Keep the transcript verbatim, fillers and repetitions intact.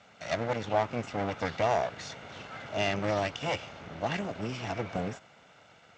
everybody's walking through with their dogs. And we're like, hey, why don't we have a booth